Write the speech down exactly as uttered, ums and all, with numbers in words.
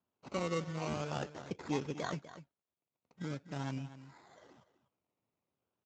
started more like six years ago with um,